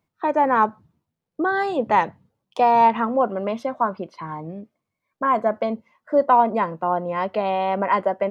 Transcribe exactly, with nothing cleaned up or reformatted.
ใครจะนับ ไม่ แต่แกทั้งหมดมันไม่ใช่ความผิดฉัน มันอาจจะเป็น คือตอน อย่างตอนเนี้ยแก มันอาจจะเป็น